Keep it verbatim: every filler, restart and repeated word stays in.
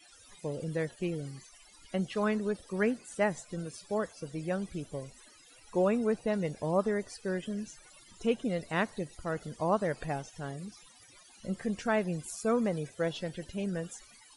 in their feelings, and joined with great zest in the sports of the young people, going with them in all their excursions, taking an active part in all their pastimes, and contriving so many fresh entertainments